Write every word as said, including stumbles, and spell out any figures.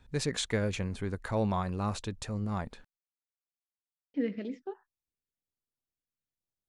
This excursion through the coal mine lasted till night. ¿Y de Jalisco?